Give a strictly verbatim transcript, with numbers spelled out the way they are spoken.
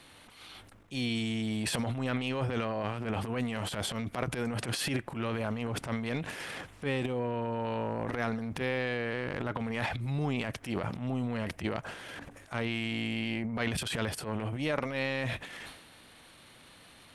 y somos muy amigos de los, de los dueños, o sea, son parte de nuestro círculo de amigos también, pero realmente la comunidad es muy activa, muy muy activa. Hay bailes sociales todos los viernes,